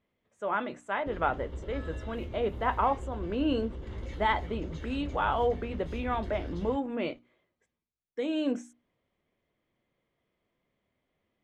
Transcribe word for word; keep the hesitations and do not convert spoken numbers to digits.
So I'm excited about that. Today's the twenty-eighth. That also means that the B Y O B, the Be Your Own Bank movement themes